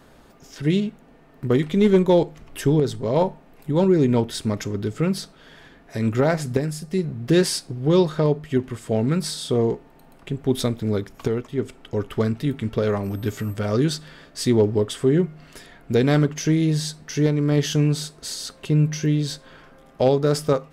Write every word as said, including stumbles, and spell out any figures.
three, but you can even go two as well. You won't really notice much of a difference. And grass density, this will help your performance, so you can put something like thirty or twenty. You can play around with different values, see what works for you. Dynamic trees, tree animations, skin trees, all that stuff,